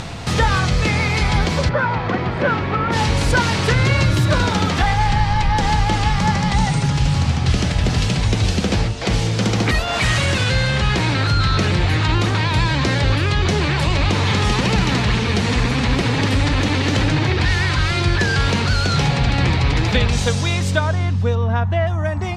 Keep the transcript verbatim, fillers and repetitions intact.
Things that we started will have their ending.